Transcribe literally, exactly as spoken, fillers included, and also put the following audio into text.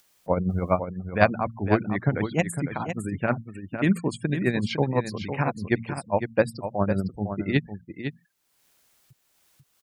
Freunde und Hörer, werden abgeholt und ihr könnt euch jetzt die Karten sichern. Infos findet ihr in den Shownotes und die Karten gibt es auf bestefreundinnen punkt de.